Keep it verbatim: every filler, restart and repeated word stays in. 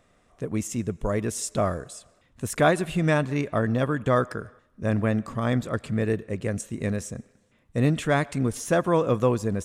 that we see the brightest stars. The skies of humanity are never darker than when crimes are committed against the innocent. In interacting with several of those innocent